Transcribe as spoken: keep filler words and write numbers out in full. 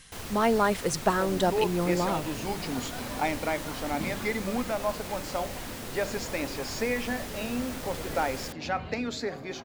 My life is bound up in your love. Esse é um dos últimos a entrar em funcionamento e ele muda a nossa condição de assistência, seja em hospitais que já têm o serviço